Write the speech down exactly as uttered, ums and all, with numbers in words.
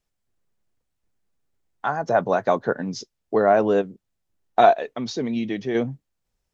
I have to have blackout curtains where I live. Uh, I'm assuming you do too.